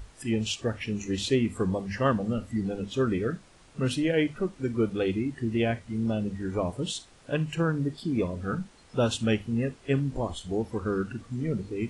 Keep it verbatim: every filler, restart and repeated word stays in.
the instructions received from Moncharmin a few minutes earlier, Mercier took the good lady to the acting manager's office and turned the key on her, thus making it impossible for her to communicate